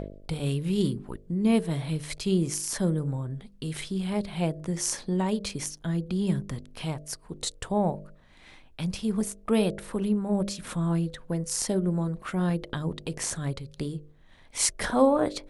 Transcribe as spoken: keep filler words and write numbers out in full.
Davy would never have teased Solomon if he had had the slightest idea that cats could talk, and he was dreadfully mortified when Solomon cried out excitedly, "Scored!